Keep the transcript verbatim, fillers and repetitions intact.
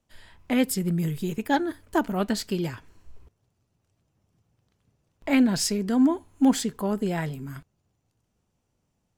Έτσι δημιουργήθηκαν τα πρώτα σκυλιά. Ένα σύντομο μουσικό διάλειμμα.